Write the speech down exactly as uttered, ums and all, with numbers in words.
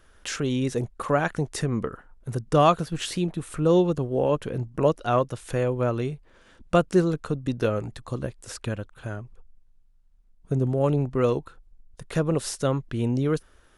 trees and crackling timber, and the darkness which seemed to flow with the water and blot out the fair valley, but little could be done to collect the scattered camp. When the morning broke, the cabin of Stumpy, nearest